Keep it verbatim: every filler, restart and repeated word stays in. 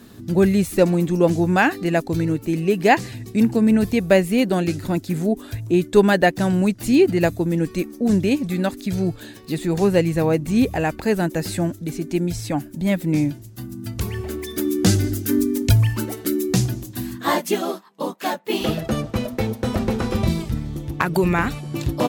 Ngolis Mwindulwa Ngoma de la communauté Lega, une communauté basée dans les Grands Kivu, et Thomas Dakan Mwiti de la communauté Oundé du Nord Kivu. Je suis Rosalie Zawadi à la présentation de cette émission. Bienvenue. Radio Okapi. À Goma,